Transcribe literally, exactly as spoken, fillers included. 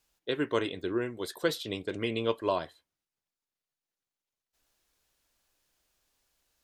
Everybody in the room was questioning the meaning of life.